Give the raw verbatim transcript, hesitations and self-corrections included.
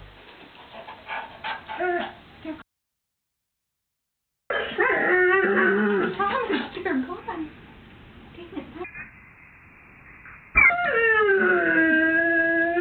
They're gone.